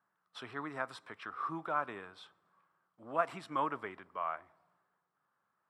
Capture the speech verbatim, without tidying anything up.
So here we have this picture, who God is, what he's motivated by,